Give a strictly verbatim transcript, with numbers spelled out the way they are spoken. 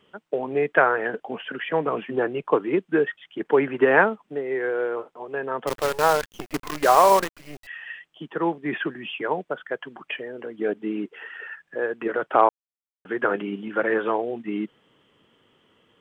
On est en construction dans une année COVID, ce qui n'est pas évident, mais euh, on a un entrepreneur qui est débrouillard et puis qui trouve des solutions parce qu'à tout bout de champ, là, il y a des, euh, des retards dans les livraisons, des